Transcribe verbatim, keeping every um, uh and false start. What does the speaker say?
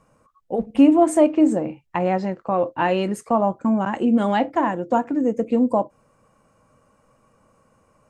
O que você quiser. Aí a gente, colo- aí eles colocam lá e não é caro. Tu acredita que um copo